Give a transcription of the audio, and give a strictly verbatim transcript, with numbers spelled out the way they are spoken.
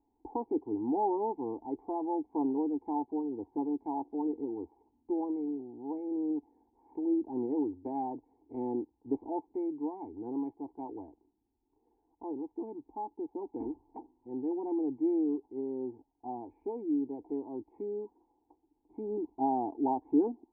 perfectly. Moreover, I traveled from Northern California to Southern California. It was storming, raining, sleet. I mean, it was bad. And this all stayed dry. None of my stuff got wet. All right, let's go ahead and pop this open. And then what I'm going to do is uh, show you that there are two key uh, locks here.